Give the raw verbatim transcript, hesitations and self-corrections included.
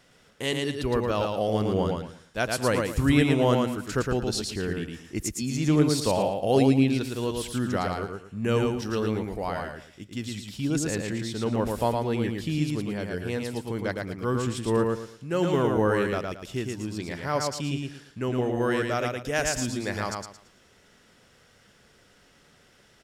and a doorbell all in one. That's, That's right, right, three in one for triple the security. It's, it's easy to install. All you need is a Phillips screwdriver, no drilling required. It gives you keyless entry, so no more fumbling your keys when you have your hands full going back from the grocery store. No more worry about the kids losing a house key. No more worry about a guest losing the house.